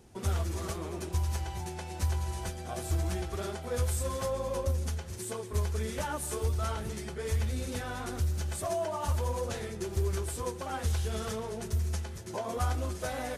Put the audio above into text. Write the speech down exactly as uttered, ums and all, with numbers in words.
Na mão, azul e branco eu sou, sou propria, sou da ribeirinha, sou abolengo, eu sou paixão, bola no pé